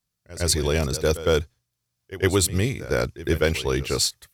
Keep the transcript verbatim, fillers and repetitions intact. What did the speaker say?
as he lay on his deathbed, it was me that eventually just